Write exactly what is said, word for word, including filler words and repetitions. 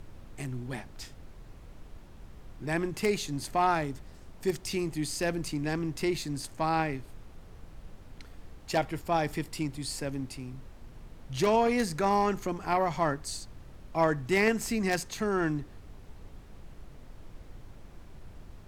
and wept. Lamentations five, fifteen through seventeen. Lamentations five. Chapter five, fifteen through seventeen. Joy is gone from our hearts. Our dancing has turned